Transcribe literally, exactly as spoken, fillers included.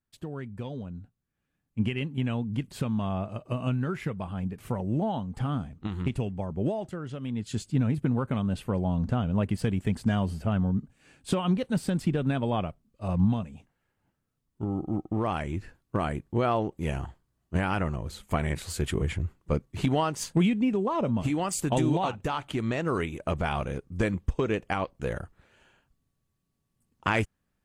story going and get in, you know, get some uh, inertia behind it for a long time. Mm-hmm. He told Barbara Walters. I mean, it's just, you know, he's been working on this for a long time. And like you said, he thinks now's the time. Where, so I'm getting a sense he doesn't have a lot of uh, money. R- right, right. Well, yeah. Yeah, I don't know his financial situation, but he wants... Well, you'd need a lot of money. He wants to a do lot. a documentary about it, then put it out there. I